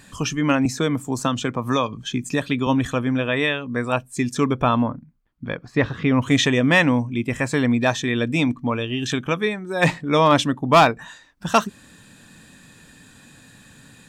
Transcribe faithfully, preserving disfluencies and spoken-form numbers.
חושבים על הניסוי המפורסם של פבלוב, שהצליח לגרום לכלבים לרייר בעזרת צלצול בפעמון. ובשיח החינוכי של ימינו, להתייחס ללמידה של ילדים כמו לריר של כלבים, זה לא ממש מקובל. וכך